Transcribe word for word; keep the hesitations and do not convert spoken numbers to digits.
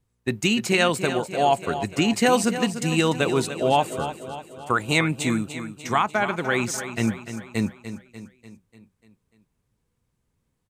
The details that were offered, the details of the deal that was offered for him to drop out of the race and, and, and, and, and